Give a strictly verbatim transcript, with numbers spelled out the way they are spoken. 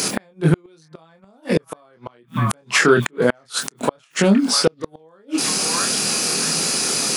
And who is Dinah, if I might venture to ask the question, said the Lord.